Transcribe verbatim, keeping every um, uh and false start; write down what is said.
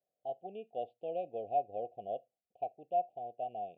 আপুনি কষ্টৰে গঢ়া ঘৰখনত থাকোতা খাওঁতা নাই।